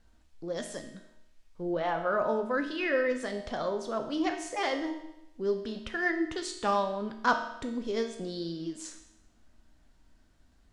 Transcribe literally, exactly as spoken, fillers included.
Listen, whoever overhears and tells what we have said will be turned to stone up to his knees."